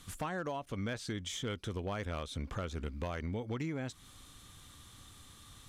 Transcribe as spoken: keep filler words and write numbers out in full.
fired off a message uh, to the White House and President Biden. What, what do you ask?